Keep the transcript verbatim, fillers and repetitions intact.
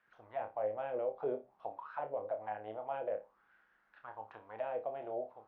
ผมอยากไปมากแล้วคือผมคาดหวังกับงานนี้มากๆแต่ทำไมผมถึงไม่ได้ก็ไม่รู้ผม